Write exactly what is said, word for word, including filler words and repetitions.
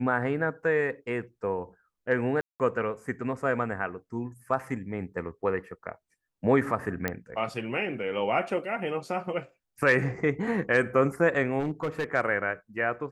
Imagínate esto en un helicóptero, si tú no sabes manejarlo, tú fácilmente lo puedes chocar, muy fácilmente. Fácilmente, lo va a chocar y no sabe. Sí, entonces en un coche de carrera ya tú